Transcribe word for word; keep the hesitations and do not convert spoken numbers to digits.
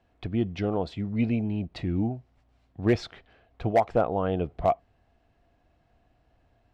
to be a journalist, you really need to risk to walk that line of pro-